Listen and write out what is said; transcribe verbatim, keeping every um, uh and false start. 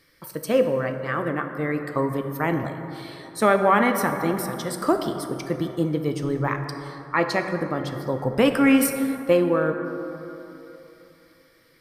off the table right now. They're not very COVID friendly. So I wanted something such as cookies, which could be individually wrapped. I checked with a bunch of local bakeries. They were